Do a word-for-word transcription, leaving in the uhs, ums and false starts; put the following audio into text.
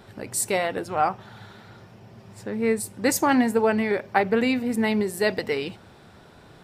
like scared as well. So here's, this one is the one who, I believe his name is Zebedee.